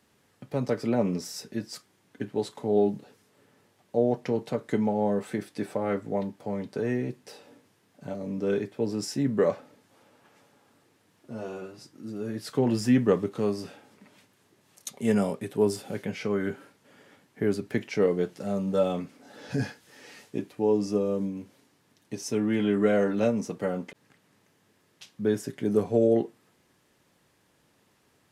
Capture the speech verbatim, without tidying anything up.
Pentax lens. It's it was called Auto Takumar fifty-five one point eight, and uh, it was a zebra. Uh, it's called a zebra because, you know, it was, I can show you, here's a picture of it, and um, it was, um, it's a really rare lens apparently. Basically the whole